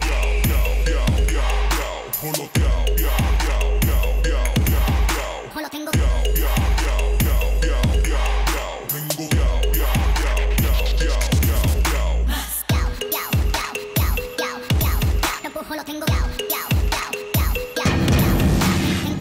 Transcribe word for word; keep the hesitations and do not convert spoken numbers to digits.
Tengo